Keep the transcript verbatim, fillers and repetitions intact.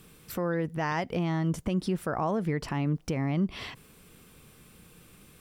for that. And thank you for all of your time, Darren.